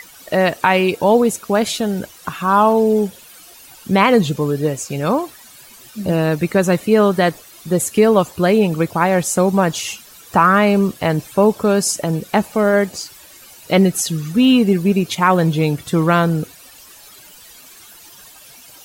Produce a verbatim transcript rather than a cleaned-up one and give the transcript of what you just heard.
uh, I always question how manageable it is, you know, uh, because I feel that the skill of playing requires so much time and focus and effort, and it's really, really challenging to run